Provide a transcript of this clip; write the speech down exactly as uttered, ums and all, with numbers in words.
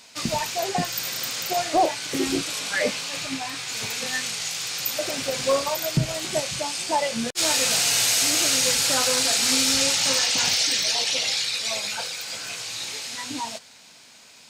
Oh. Sorry. We're only the ones that don't cut it. Usually we sell those at Mini, so I got to okay. Roll them up. And I had it.